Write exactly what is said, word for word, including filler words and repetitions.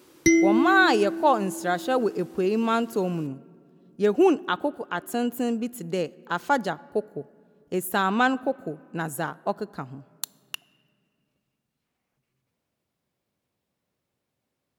Woma ye ko nsrahwe wo epuei mantom no. Yehun akoko atenten bi te de afaja koko, esaman koko na za okeka ho.